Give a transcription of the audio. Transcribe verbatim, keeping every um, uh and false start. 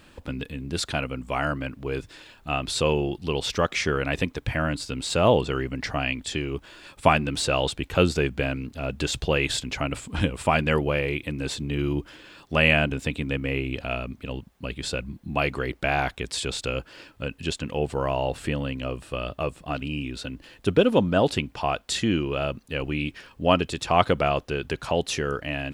In, in this kind of environment with um, so little structure. And I think the parents themselves are even trying to find themselves because they've been uh, displaced and trying to f- you know, find their way in this new land and thinking they may, um, you know, like you said, migrate back. It's just a, a just an overall feeling of uh, of unease, and it's a bit of a melting pot too. Uh, you know, we wanted to talk about the the culture and